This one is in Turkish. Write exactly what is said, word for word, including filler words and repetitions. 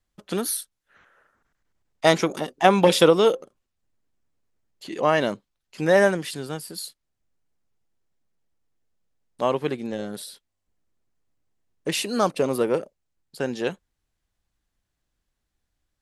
yaptınız? En çok en başarılı ki aynen. Kimden elenmiştiniz lan siz? Avrupa Ligi'nden elendiniz. E şimdi ne yapacaksınız aga? Sence?